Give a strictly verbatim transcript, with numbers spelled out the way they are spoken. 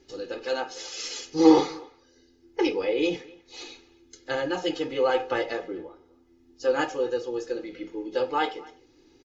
So they done kind of... Anyway, uh, nothing can be liked by everyone. So naturally, there's always going to be people who don't like it.